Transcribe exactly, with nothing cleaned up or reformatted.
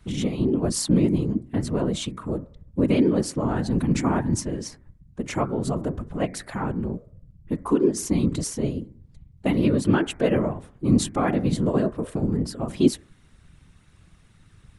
Sheen was smoothing as well as she could, with endless lies and contrivances, the troubles of the perplexed cardinal, who couldn't seem to see that he was much better off, in spite of his loyal performance of his